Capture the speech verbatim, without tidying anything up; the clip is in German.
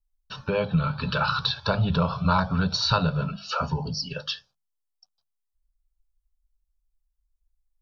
Bergner gedacht, dann jedoch Margaret Sullivan favorisiert.